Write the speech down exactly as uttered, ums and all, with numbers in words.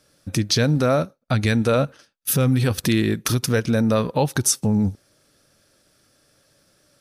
die Gender-Agenda förmlich auf die Drittweltländer aufgezwungen.